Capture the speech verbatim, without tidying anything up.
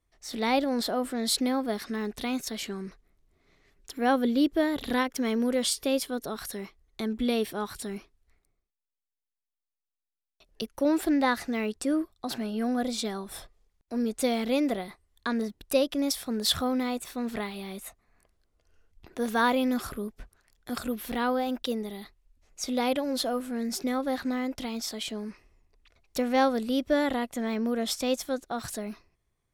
Ze leidden ons over een snelweg naar een treinstation. Terwijl we liepen, raakte mijn moeder steeds wat achter en bleef achter. Ik kom vandaag naar je toe als mijn jongere zelf, om je te herinneren aan de betekenis van de schoonheid van vrijheid. We waren in een groep, een groep vrouwen en kinderen. Ze leidden ons over een snelweg naar een treinstation. Terwijl we liepen, raakte mijn moeder steeds wat achter